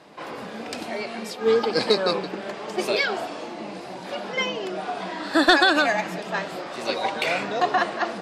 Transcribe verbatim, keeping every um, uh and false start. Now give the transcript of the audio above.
It's really cool. It's like, yeah, keep playing. Having her exercise. She's like,